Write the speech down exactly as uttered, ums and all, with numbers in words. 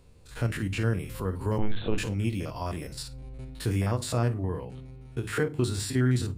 country journey for a growing social media audience. To the outside world, the trip was a series of